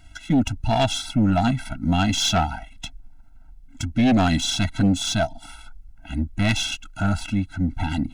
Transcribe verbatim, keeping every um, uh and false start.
you to pass through life at my side, to be my second self and best earthly companion.